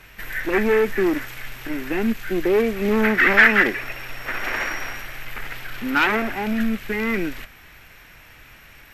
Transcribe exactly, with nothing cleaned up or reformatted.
Here to present today's news in English. Nine enemy planes